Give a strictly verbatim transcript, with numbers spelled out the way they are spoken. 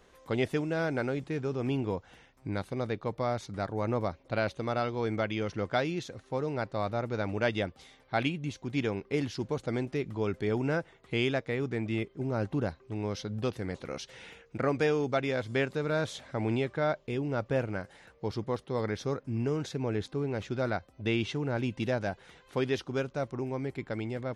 Coñece unha na noite do domingo na zona de Copas da Rúa Nova. Tras tomar algo en varios locais, foron ata a Darbe da Muralla. Alí discutiron, el supostamente golpeouna e ela caeu dende unha altura dunhos doce metros. Rompeu varias vértebras, a muñeca e unha perna. O suposto agresor non se molestou en axudala, deixouna alí tirada. Foi descuberta por un home que camiñaba